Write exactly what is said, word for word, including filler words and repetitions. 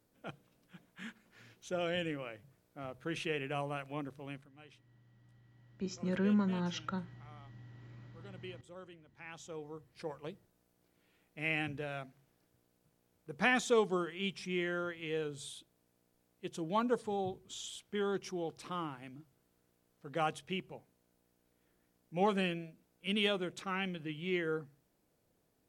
So anyway, uh, appreciated all that wonderful information. Піснєри монашка. We're going to be observing the Passover shortly. And uh, the Passover each year is, it's a wonderful spiritual time for God's people. More than any other time of the year,